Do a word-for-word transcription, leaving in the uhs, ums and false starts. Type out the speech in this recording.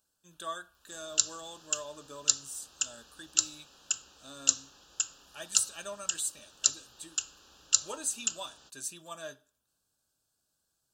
dark uh, world where all the buildings are creepy. Um, I just I don't understand. I do. What does he want? Does he want to